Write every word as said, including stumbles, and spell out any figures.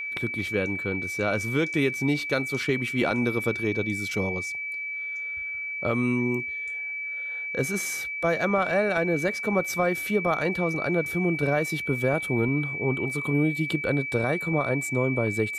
glücklich werden könntest. Ja, es wirkte jetzt nicht ganz so schäbig wie andere Vertreter dieses Genres. Ähm, es ist bei M R L eine sechs Komma vierundzwanzig bei eintausendeinhundertfünfunddreißig Bewertungen und unsere Community gibt eine drei Komma neunzehn bei sechzig